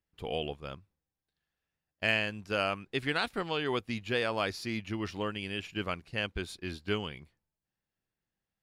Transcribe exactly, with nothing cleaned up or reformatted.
to all of them. And um, if you're not familiar with the J L I C, Jewish Learning Initiative on campus, is doing,